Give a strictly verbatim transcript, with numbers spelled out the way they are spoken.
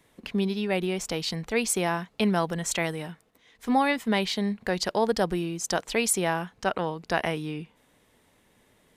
Community radio station three C R in Melbourne, Australia. For more information, go to all the w's dot three c r dot org dot a u.